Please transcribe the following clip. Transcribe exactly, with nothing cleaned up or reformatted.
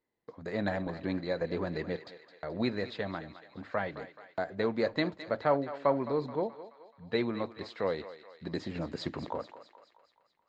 of the N I M was doing the other day when they met uh, with their chairman on Friday. Uh, there will be attempts, but how far will those go? They will not destroy the decision of the Supreme Court.